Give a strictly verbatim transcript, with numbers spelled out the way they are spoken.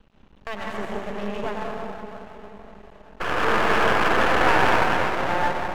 อ่านหนังสือกันนี้ดีกว่า